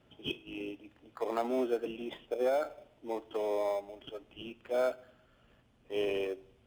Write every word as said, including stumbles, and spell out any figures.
di, di, di cornamusa dell'Istria, molto, molto antica, e